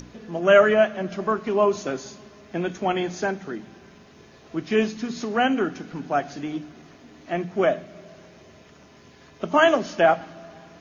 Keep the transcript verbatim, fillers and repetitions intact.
malaria, and tuberculosis in the twentieth century, which is to surrender to complexity and quit. The final step